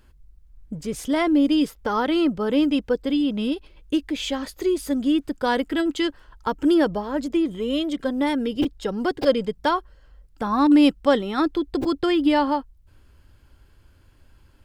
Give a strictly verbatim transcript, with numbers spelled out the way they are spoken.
जिसलै मेरी सतारें ब'रें दी भतरी ने इक शास्त्री संगीत कार्यक्रम च अपनी अबाज दी रेंज कन्नै मिगी चंभत करी दित्ता तां में भलेआं तुत्त बुत्त होई गेआ हा।